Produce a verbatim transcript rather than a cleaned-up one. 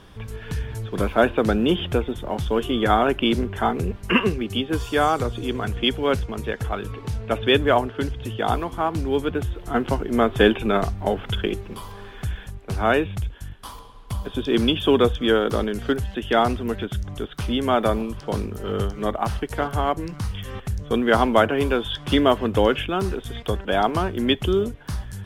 So, das heißt aber nicht, dass es auch solche Jahre geben kann, wie dieses Jahr, dass eben ein Februar jetzt mal sehr kalt ist. Das werden wir auch in fünfzig Jahren noch haben, nur wird es einfach immer seltener auftreten. Das heißt, es ist eben nicht so, dass wir dann in fünfzig Jahren zum Beispiel das, das Klima dann von äh, Nordafrika haben, sondern wir haben weiterhin das Klima von Deutschland. Es ist dort wärmer im Mittel.